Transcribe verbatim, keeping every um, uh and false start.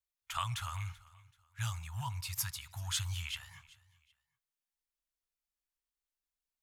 长城让你忘记自己孤身一人。